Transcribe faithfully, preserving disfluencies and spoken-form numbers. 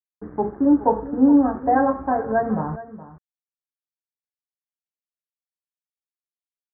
pouquinho em pouquinho, até ela sair lá embaixo.